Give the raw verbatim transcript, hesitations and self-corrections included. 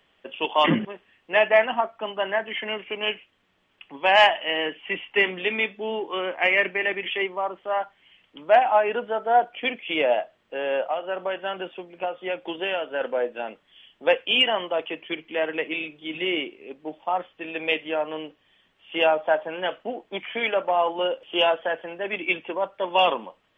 çoxalıb mı? Nədəni haqqında nə düşünürsünüz? Və e, sistemli mi bu, e, əgər belə bir şey varsa? Və ayrıca da Türkiyə, e, Azərbaycan Respublikası ya Kuzey Azərbaycan və İrandakı Türklərlə ilgili bu fars dilli medyanın siyasətində, bu üçü ilə bağlı siyasətində bir irtibat da var mı?